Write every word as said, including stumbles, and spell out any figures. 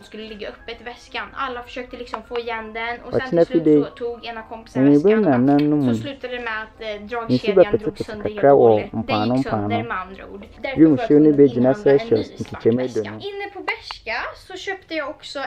skulle ligga öppet i väskan. Alla försökte liksom få igen den och sen till slut så tog ena kompisen väskan och så slutade det med att eh, dragkedjan drog sönder helt och hållet. Den gick sönder med andra ord. Därför var jag tvungen att inhandla en ny svart väska. Inne på Bershka så köpte jag också